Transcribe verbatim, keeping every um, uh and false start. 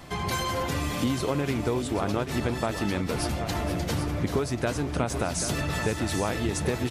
He is honoring those who are not even party members. Because he doesn't trust us, that is why he established